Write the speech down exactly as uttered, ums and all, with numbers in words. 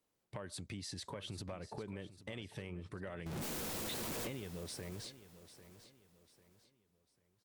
parts and pieces, questions about equipment, anything regarding any of those things.